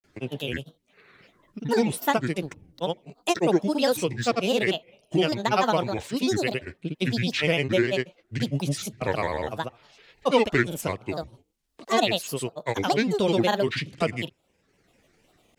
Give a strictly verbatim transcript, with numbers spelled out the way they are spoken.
Okay. Nonostante tutto, ero curioso di sapere come andavano a finire le vicende di cui si parlava. Ho pensato, adesso, avendolo letto cittadino,